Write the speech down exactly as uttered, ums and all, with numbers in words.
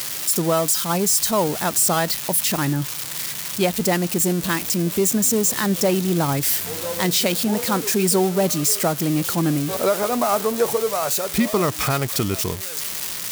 It's the world's highest toll outside of China. The epidemic is impacting businesses and daily life and shaking the country's already struggling economy. People are panicked a little.